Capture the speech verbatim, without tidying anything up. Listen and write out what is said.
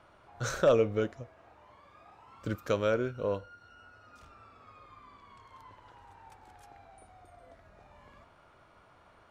Ale beka. Tryb kamery, o.